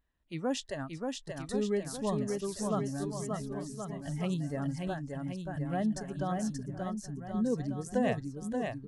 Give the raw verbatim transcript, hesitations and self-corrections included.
He rushed out, he rushed down, two red swans still slung around his neck, and hanging down, hanging down, and ran to the dance, to the dance, and nobody was there, nobody was there.